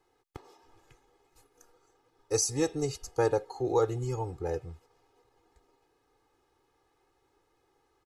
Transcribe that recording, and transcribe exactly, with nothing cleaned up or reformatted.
Es wird nicht bei der Koordinierung bleiben.